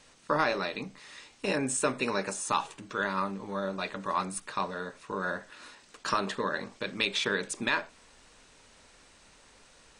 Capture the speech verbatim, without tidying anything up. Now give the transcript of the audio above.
for highlighting, and something like a soft brown or like a bronze color for contouring, but make sure it's matte.